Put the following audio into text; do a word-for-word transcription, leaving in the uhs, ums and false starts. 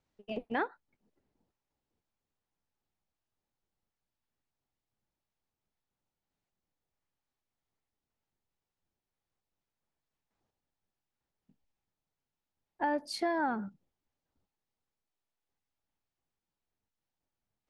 ना। अच्छा।